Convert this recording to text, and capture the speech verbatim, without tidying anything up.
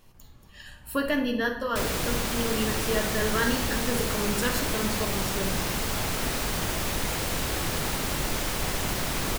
Fue candidato a doctor en la Universidad de Albany antes de comenzar su transformación.